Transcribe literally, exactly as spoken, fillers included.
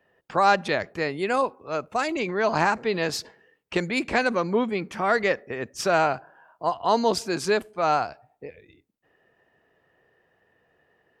project. And, you know, uh, finding real happiness can be kind of a moving target. It's uh, almost as if uh,